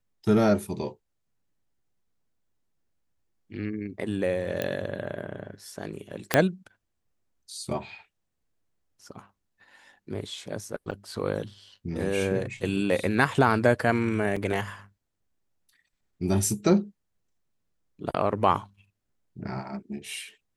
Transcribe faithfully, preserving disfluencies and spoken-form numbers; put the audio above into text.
طلع الفضاء. مم، ال الثانية الكلب. صح. صح. ماشي، أسألك سؤال. ماشي يا آه ال... باشمهندس. النحلة عندها كم جناح؟ ده ستة. لا، أربعة. آه ماشي.